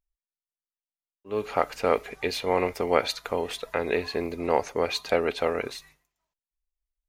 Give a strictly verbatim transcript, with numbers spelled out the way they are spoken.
Lukaktuk is one of the West Coast and is in the Northwest Territories.